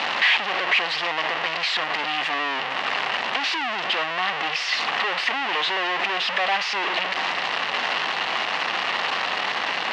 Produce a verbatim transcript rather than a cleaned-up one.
Γιατί όποιος γίνεται περισσότερη ιδέα. Έχει δίκιο ο Νάντης που ο θρύλος λέει ότι έχει περάσει